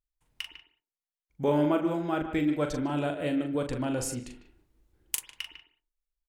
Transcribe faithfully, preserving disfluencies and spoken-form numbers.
Boma maduong' mar piny Guatemala en Guatemala City.